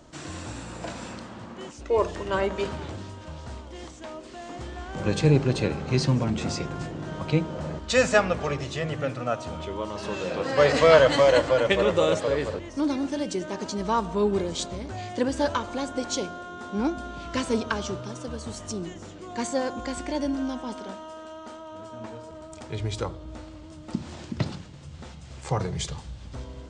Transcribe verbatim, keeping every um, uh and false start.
Porcu naibii. Plăcere e plăcere. Este un ban cinstit. Ok? Ce înseamnă politicienii pentru națiune? Ceva nasol de tot. Băi, fără, fără, fără, fără, nu, fără, fără, fără. Nu, dar nu înțelegeți. Dacă cineva vă urăște, trebuie să aflați de ce. Nu? Ca să-i ajutați să vă susțină. Ca să, ca să creadă în dumneavoastră. Ești mișto. Foarte mișto.